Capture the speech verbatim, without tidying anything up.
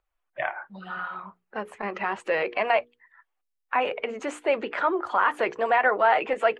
Yeah. Wow, that's fantastic. And I, I just, they become classics no matter what, because like